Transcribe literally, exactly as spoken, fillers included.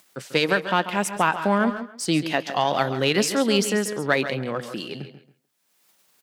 your favorite podcast platform so you catch all our latest releases right in your feed.